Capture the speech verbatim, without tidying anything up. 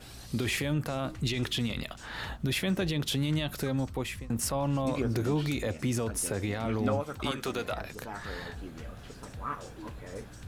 do święta dziękczynienia. Do święta dziękczynienia, któremu poświęcono drugi epizod serialu Into the Dark.